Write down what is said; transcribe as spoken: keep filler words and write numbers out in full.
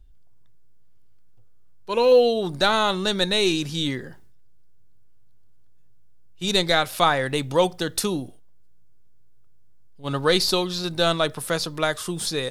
But old Don Lemonade here, he done got fired. They broke their tool. When the race soldiers are done, like Professor Black Truth said,